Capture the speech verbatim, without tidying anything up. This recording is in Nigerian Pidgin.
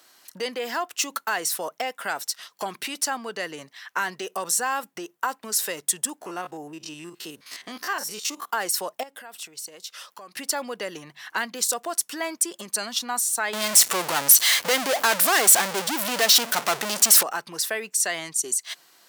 Dem dey help chook eyes for aircraft, computer modelling and dey observe the atmosphere to do collabo with the U K. N C A S dey chook eyes for aircraft research, computer modelling and dey support plenty international science programs. Dem dey advise and dey give leadership capabilities for atmospheric sciences.